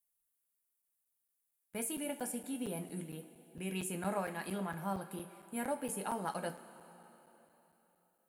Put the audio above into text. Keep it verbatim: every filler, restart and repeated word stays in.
Vesi virtasi kivien yli, virisi noroina ilman halki ja ropisi alla odot...